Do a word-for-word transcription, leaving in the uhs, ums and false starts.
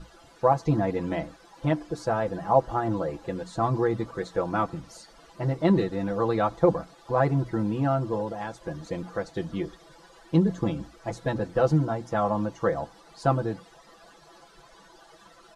Frosty night in May, camped beside an alpine lake in the Sangre de Cristo Mountains, and it ended in early October, gliding through neon gold aspens in Crested Butte. In between, I spent a dozen nights out on the trail, summited